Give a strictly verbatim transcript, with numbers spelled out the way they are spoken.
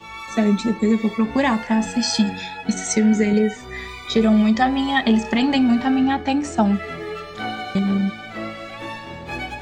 Excelente, depois eu vou procurar pra assistir. Esses filmes, eles tiram muito a minha... Eles prendem muito a minha atenção.